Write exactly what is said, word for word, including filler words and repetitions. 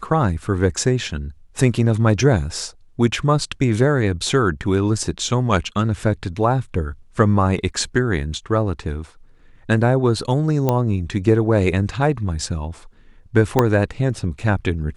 cry for vexation, thinking of my dress, which must be very absurd to elicit so much unaffected laughter from my experienced relative, and I was only longing to get away and hide myself before that handsome captain returned.